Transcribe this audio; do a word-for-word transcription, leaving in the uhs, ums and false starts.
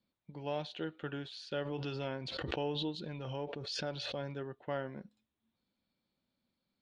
Gloster produced several design proposals in the hope of satisfying the requirement.